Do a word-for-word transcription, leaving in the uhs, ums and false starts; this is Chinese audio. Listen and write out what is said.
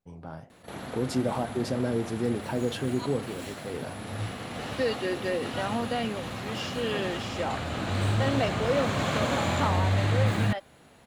明白。国籍的话，就相当于直接你开个车就过去了就可以了。对对对，然后但永居是小，但是美国永居很好啊，美国永居来